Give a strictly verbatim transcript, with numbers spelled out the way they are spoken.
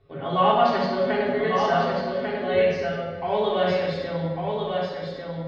When a lot of us are still trying to figure this out, like, all of us are still all of us are still